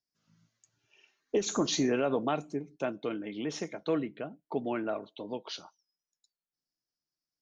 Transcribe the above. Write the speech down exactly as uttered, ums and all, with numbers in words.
Es considerado mártir tanto en la Iglesia católica como en la ortodoxa.